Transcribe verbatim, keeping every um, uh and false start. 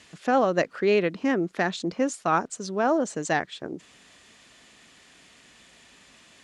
The fellow that created him fashioned his thoughts as well as his actions.